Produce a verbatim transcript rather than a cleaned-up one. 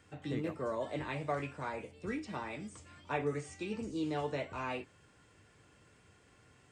of being a girl, and I have already cried three times. I wrote a scathing email that I